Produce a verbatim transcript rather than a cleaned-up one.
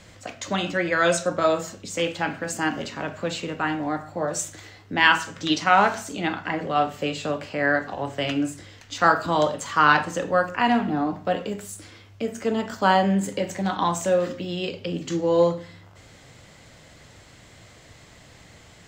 It's like twenty-three euros for both. You save ten percent. They try to push you to buy more, of course. Mask Detox. You know, I love facial care of all things. Charcoal, it's hot. Does it work? I don't know, but it's it's gonna cleanse. It's gonna also be a dual